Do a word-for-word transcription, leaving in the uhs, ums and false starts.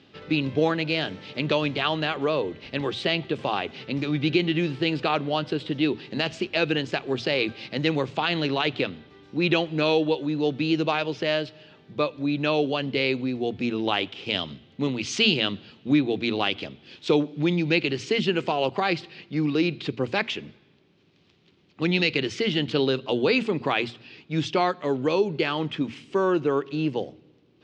being born again and going down that road, and we're sanctified and we begin to do the things God wants us to do. And that's the evidence that we're saved. And then we're finally like him. We don't know what we will be, the Bible says, but we know one day we will be like him. When we see him, we will be like him. So when you make a decision to follow Christ, you lead to perfection. When you make a decision to live away from Christ, you start a road down to further evil.